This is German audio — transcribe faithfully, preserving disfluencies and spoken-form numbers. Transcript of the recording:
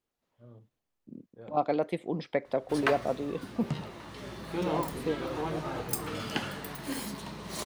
Ja. Ja. War relativ unspektakulär, war die. Genau.